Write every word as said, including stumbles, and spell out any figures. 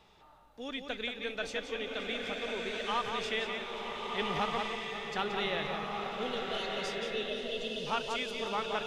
पूरी तकरीर के अंदर शेर सुनी, तकरीर खत्म हो गई। आखिरी शेर ये मुहर्रम चल रही है, हर चीज कुर्बान कर